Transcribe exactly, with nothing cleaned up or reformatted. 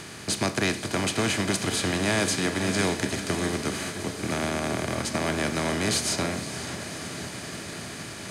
смотреть, потому что очень быстро все меняется. Я бы не делал каких-то выводов вот на основании одного месяца.